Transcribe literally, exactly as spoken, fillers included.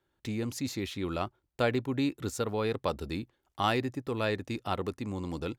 TMC ശേഷിയുള്ള Thatipudi reservoir പദ്ധതി ആയിരത്തി തൊള്ളായിരത്തി അറുപത്തിമൂന്ന് മുതൽ